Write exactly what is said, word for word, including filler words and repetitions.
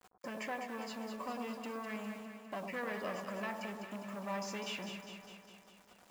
The track was recorded during a period of collective improvisation.